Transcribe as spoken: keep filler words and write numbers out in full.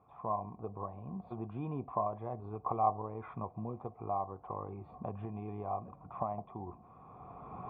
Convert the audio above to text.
from the brains. So the GENIE project is a collaboration of multiple laboratories at Janelia. We're trying to